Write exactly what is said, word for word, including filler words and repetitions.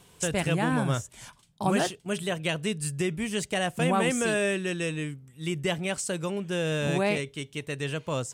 C'est un très beau moment. Moi, a... je, moi, je l'ai regardé du début jusqu'à la fin, moi même euh, le, le, le, les dernières secondes euh, ouais. qui, qui, qui étaient déjà passées.